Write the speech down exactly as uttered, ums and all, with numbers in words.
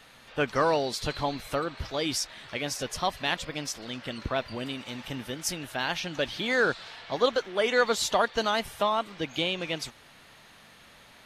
The girls took home third place against a tough matchup against Lincoln Prep, winning in convincing fashion. But here, a little bit later of a start than I thought, the game against